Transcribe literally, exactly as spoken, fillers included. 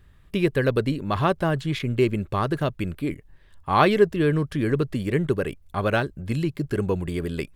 மராட்டிய தளபதி மகாதாஜி ஷிண்டேவின் பாதுகாப்பின் கீழ் ஆயிரத்து எழுநூற்று எழுபத்து இரண்டு வரை அவரால் தில்லிக்குத் திரும்ப முடியவில்லை.